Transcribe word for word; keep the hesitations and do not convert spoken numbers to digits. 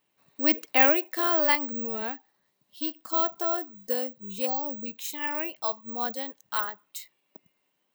With Erica Langmuir, he co-authored the Yale Dictionary of Modern Art.